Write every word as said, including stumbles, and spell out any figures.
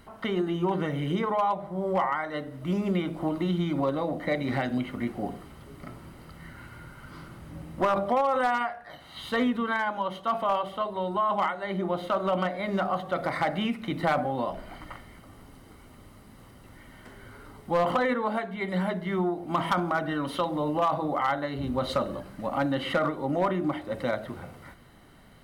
liyudhhirahu 'ala ad-din kullihi walau kariha al-musyrikun. Wa qala Sayyiduna Mustafa sallallahu alaihi wasallam, inna asdaqa hadith kitabullah wa khairu hadyin hadyu Muhammadin sallallahu alaihi wasallam wa anna syarra umuri muhdatsatuha